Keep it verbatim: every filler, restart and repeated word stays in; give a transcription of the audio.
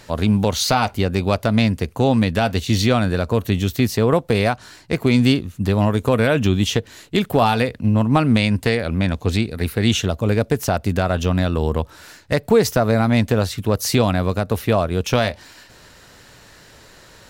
rimborsati adeguatamente come da decisione della Corte di Giustizia europea, e quindi devono ricorrere al giudice, il quale normalmente, almeno così riferisce la collega Pezzati, dà ragione a loro. È questa veramente la situazione, avvocato Fiorio? Cioè